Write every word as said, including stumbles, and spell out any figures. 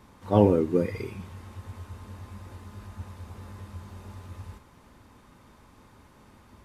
colorway